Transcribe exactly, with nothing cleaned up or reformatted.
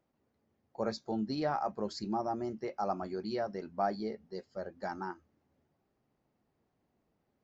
Correspondía aproximadamente a la mayoría del valle de Ferganá.